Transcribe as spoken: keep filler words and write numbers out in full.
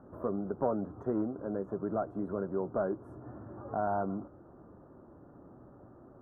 from the Bond team, and they said, we'd like to use one of your boats. Um,